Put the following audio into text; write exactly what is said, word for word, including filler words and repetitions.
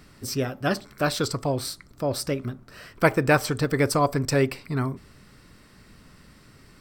Yeah, that's that's just a false false statement. In fact, the death certificates often take, you know,